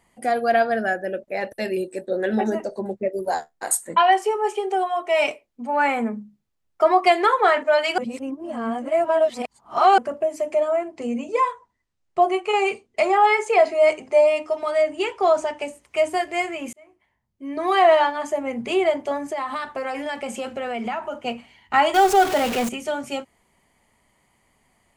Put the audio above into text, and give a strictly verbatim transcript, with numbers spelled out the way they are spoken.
que algo era verdad de lo que ella te dijo y que tú en el Pues, momento como que dudaste. a veces yo me siento como que, bueno, como que no mal, pero digo, "Ay, mi madre, va a ser, oh, que pensé que era mentira y ya. Porque es que ella va a decir así de, de como de diez cosas que, que se te dicen, nueve van a ser mentira, entonces, ajá, pero hay una que siempre es verdad, porque hay dos o tres que sí son siempre